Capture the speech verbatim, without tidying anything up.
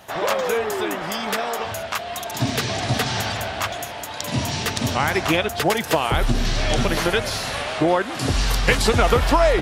All right, again at twenty-five. Opening minutes. Gordon hits another three.